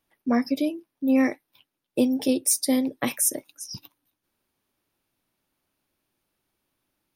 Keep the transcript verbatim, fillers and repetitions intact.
Marketing, near Ingatestone, Essex.